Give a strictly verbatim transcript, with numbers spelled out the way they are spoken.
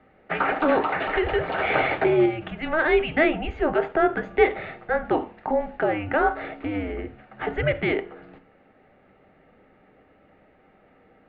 そうえー、木島愛理だいに章がスタートして、なんと今回が、えー、初めて